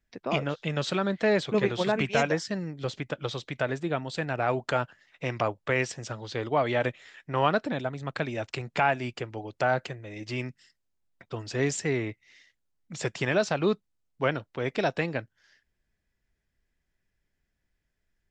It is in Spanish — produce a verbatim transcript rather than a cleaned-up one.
de Y no, todos. y no solamente eso, Lo que mismo los la vivienda. hospitales en los, hospita- los hospitales, digamos, en Arauca, en Vaupés, en San José del Guaviare, no van a tener la misma calidad que en Cali, que en Bogotá, que en Medellín. Entonces, eh, se tiene la salud. Bueno, puede que la tengan,